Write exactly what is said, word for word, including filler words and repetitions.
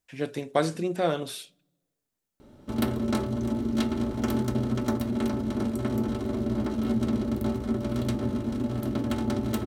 Já tem quase trinta anos.